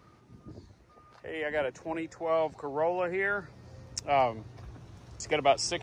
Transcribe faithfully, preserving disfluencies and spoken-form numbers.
Hey, I got a twenty twelve Corolla here. Um, it's got about six